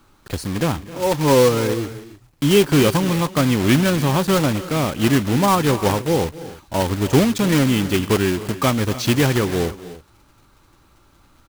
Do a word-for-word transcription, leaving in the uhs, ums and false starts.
됐습니다. 어허이. 이에 그 여성문학관이 울면서 하소연하니까 이를 무마하려고 하고, 어, 그리고 조홍천 의원이 이제 이거를 국감에서 질의하려고